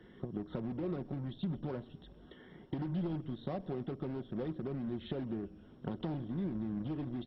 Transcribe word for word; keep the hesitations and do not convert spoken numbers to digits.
Donc ça vous donne un combustible pour la suite. Et le bilan de tout ça, pour une étoile comme le Soleil, ça donne une échelle de, un temps de vie, une, une durée de vie